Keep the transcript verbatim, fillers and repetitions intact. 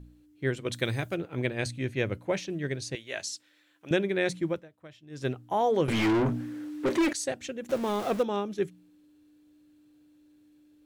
Here's what's going to happen. I'm going to ask you if you have a question. You're going to say yes. I'm then going to ask you what that question is, and all of you, with the exception of the mom, of the moms, if